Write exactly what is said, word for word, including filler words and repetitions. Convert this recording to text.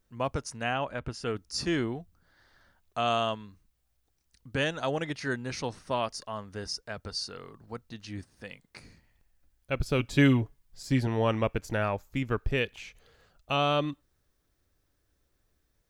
Muppets Now, episode two. Um, Ben, I want to get your initial thoughts on this episode. What did you think? Episode two, season one, Muppets Now, Fever Pitch. Um,